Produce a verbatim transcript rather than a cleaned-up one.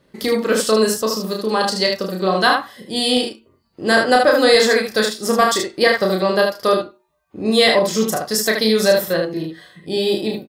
w taki uproszczony sposób wytłumaczyć, jak to wygląda i na, na pewno jeżeli ktoś zobaczy, jak to wygląda, to nie odrzuca. To jest takie user-friendly. I, i